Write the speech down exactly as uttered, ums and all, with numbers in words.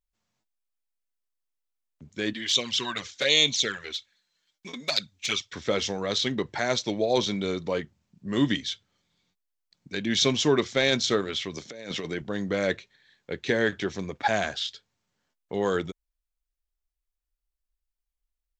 They do some sort of fan service, not just professional wrestling, but past the walls into like movies. They do some sort of fan service for the fans where they bring back a character from the past or the